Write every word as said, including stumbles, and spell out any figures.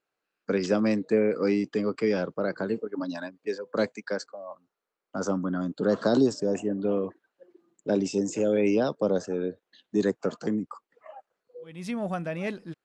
Precisamente hoy tengo que viajar para Cali porque mañana empiezo prácticas con la San Buenaventura de Cali. Estoy haciendo la licencia B I A para ser director técnico. Buenísimo, Juan Daniel.